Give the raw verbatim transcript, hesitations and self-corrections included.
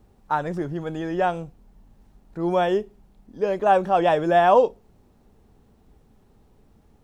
อ่านหนังสือพิมพ์วันนี้หรือยังรู้ไหมเรื่องกลายเป็นข่าวใหญ่ไปแล้ว